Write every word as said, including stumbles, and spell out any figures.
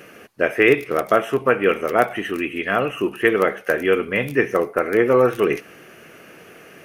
De fet, la part superior de l'absis original s'observa exteriorment des del carrer de l'església.